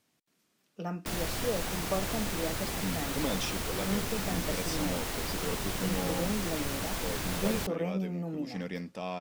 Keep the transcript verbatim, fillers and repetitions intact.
L'ampliació comporta ampliar aquest tonnatge, un vuitanta-cinc metres, incloent la llera, d'un torrent innominat.